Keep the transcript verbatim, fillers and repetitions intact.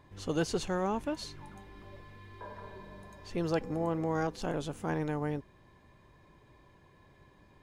So this is her office? Seems like more and more outsiders are finding their way in.